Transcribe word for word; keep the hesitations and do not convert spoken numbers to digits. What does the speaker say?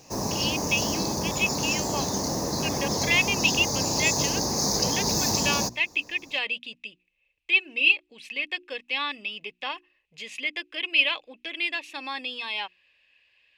की नेईं होग जी केह् होआ? कंडक्टरै ने मिगी बस्सै च गलत मंजला आस्तै टिकट जारी कीती ते में उसले तक्कर ध्यान नेईं दित्ता जिसले तक्कर मेरा उतरने दा समां नेईं आया।